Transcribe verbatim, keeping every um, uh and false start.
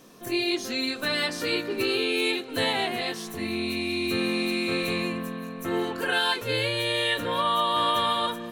Ти живеш і квітнеш ти, Україно,